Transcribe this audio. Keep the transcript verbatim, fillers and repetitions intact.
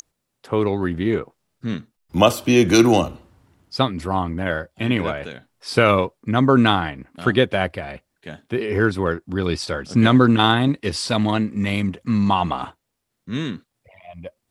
Total Review. Hmm. Must be a good one. Something's wrong there. Anyway, there. So number nine, oh. forget that guy. Okay. Here's where it really starts. Okay. Number nine is someone named Mama. Mm. And